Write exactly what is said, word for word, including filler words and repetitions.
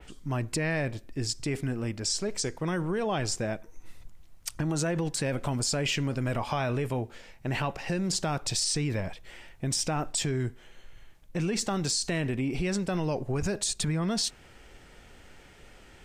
My dad is definitely dyslexic. When I realized that and was able to have a conversation with him at a higher level and help him start to see that and start to at least understand it. He, he hasn't done a lot with it, to be honest.